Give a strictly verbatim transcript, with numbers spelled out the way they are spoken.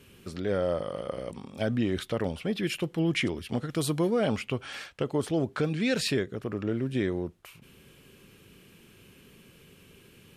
для обеих сторон. Смотрите, ведь что получилось. Мы как-то забываем, что такое слово «конверсия», которое для людей вот